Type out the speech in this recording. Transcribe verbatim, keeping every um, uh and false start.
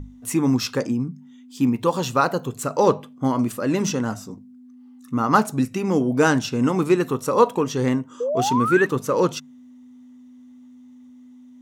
המאמצים המושקעים, כי מתוך השוואת התוצאות או המפעלים שנעשו. מאמץ בלתי מאורגן שאינו מביא לתוצאות כלשהן, או שמביא לתוצאות